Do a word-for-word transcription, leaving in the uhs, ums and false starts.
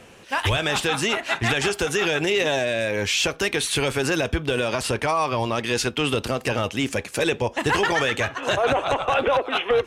Ouais, mais je te dis, je voulais juste te dire, René, euh, je suis certain que si tu refaisais la pub de Laura Socor, on engraisserait tous de trente à quarante livres. Fait qu'il fallait pas. T'es trop convaincant. Ah non, non, je veux